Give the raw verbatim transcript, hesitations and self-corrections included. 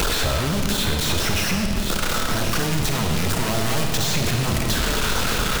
So, said Sir Tristram, and pray tell me if I like to see tonight.